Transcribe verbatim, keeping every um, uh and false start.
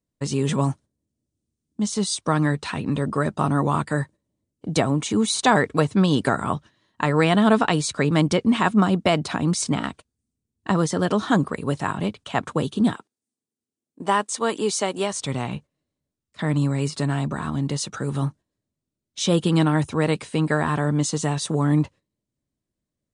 as usual. Missus Sprunger tightened her grip on her walker. Don't you start with me, girl. I ran out of ice cream and didn't have my bedtime snack. I was a little hungry without it, kept waking up. That's what you said yesterday. Kearney raised an eyebrow in disapproval. Shaking an arthritic finger at her, Missus S. warned.